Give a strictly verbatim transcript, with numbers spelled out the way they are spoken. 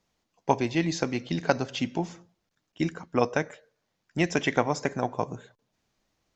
Opowiedzieli sobie kilka dowcipów, kilka plotek, nieco ciekawostek naukowych.